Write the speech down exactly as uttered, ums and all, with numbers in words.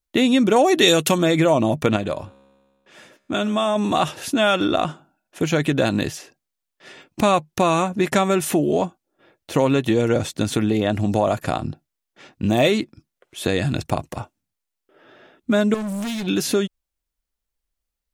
Det är ingen bra idé att ta med granaporna idag. Men mamma, snälla, försöker Dennis. Pappa, vi kan väl få? Trollet gör rösten så len hon bara kan. Nej, säger hennes pappa. Men de vill så...